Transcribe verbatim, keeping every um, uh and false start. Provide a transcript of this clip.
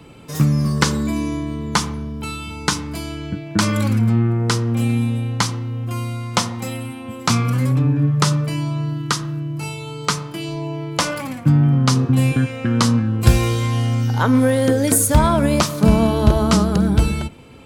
I'm really sorry for